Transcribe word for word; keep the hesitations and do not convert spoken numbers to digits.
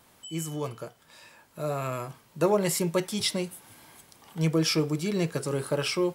и звонко. Довольно симпатичный небольшой будильник, который хорошо